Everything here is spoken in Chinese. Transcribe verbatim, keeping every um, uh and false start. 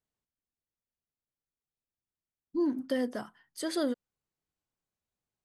嗯，对的，就是。